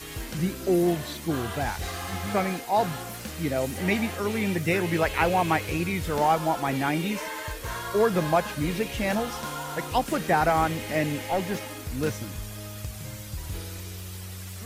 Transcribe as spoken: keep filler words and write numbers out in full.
the old school best. So I mean, I'll, you know, maybe early in the day it'll be like, I want my eighties or I want my nineties, or the Much Music channels. Like, I'll put that on and I'll just listen.